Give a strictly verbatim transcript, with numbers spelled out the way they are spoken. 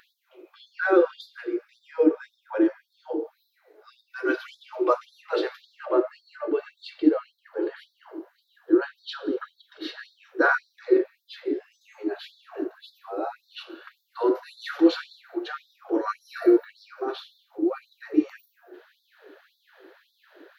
cuidado al interior de que para el niño, de nuestro niño patriota, ese niño pandeño no puede ni siquiera un niño peleño, pero un niño de justicia inundante, de discriminación entre ciudadanos, donde hijos hay muchas por la vida de lo que más igual tenía.